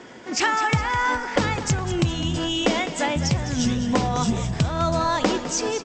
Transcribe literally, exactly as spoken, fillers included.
超人海中你也在沉默，和我一起。